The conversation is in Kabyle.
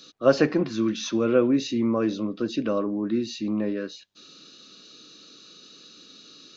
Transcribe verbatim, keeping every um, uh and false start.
Ɣas akken tezweǧ s warraw-is, yemma iẓmeḍ-itt-id ɣer wul-is, yenna-as.